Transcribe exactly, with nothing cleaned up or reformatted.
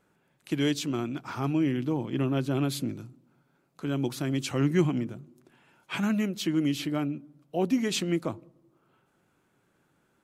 기도했지만 아무 일도 일어나지 않았습니다. 그러자 목사님이 절규합니다. 하나님, 지금 이 시간 어디 계십니까?